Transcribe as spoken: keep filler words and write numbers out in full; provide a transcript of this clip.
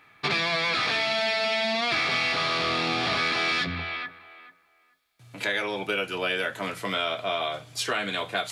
Okay, I got a little bit of delay there coming from a, a Strymon El Cap